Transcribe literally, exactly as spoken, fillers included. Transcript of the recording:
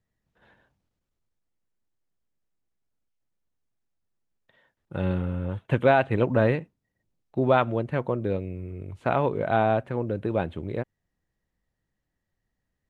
Ờ, thực ra thì lúc đấy Cuba muốn theo con đường xã hội, à, theo con đường tư bản chủ nghĩa.